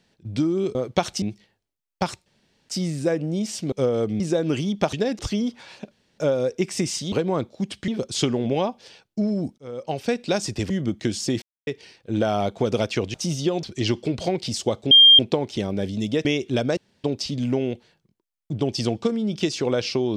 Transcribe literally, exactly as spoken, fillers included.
de euh, parti, partisanisme, euh, partisanerie, partisanerie euh, excessive, vraiment un coup de pub, selon moi, où euh, en fait, là, c'était pub que c'est fait la quadrature du Tizian, et je comprends qu'ils soient contents qu'il y ait un avis négatif, mais la manière dont ils l'ont, dont ils ont communiqué sur la chose,